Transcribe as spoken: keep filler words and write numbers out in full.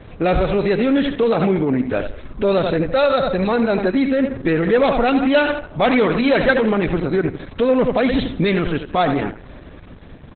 Las asociaciones todas muy bonitas, todas sentadas, te mandan, te dicen, pero lleva Francia varios días ya con manifestaciones, todos los países menos España.